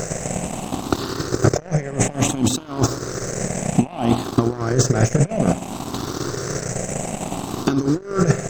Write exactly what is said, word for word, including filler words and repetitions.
He refers to himself like Elias, master builder. And the word